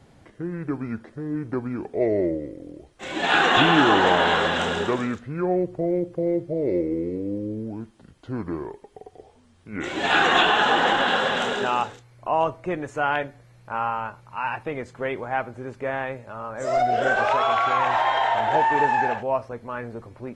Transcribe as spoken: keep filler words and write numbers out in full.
K W K W O. Here on W P O Po Po Po to the yeah. Nah, all kidding aside, uh, I think it's great what happened to this guy. Uh, everyone deserves a second chance, and hopefully he doesn't get a boss like mine who's a complete